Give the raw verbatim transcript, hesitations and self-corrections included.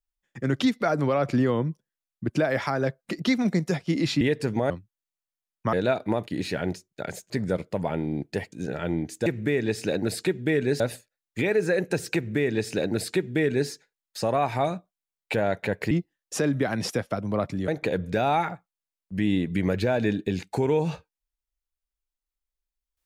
إنه كيف بعد مباراة اليوم بتلاقي حالك كيف ممكن تحكي إشي ما... مع... لا ما بحكي إشي عن تقدر طبعا تحكي عن سكيب بيلس لأنه سكيب بيلس غير إذا أنت سكيب بيلس لأنه سكيب بيلس بصراحة ك ككري سلبي عن ستيف بعد مباراة اليوم كإبداع ب... بمجال الكره